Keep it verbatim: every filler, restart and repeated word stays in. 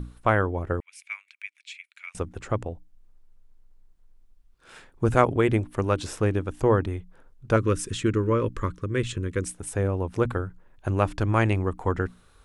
Firewater was found to be the chief cause of the trouble. Without waiting for legislative authority, Douglas issued a royal proclamation against the sale of liquor and left a mining recorder